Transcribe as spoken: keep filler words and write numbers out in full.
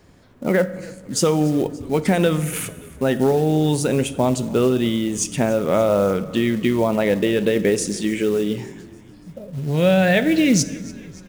Okay. So what kind of like roles and responsibilities kind of uh, do you do on like a day-to-day basis usually? Well, every day's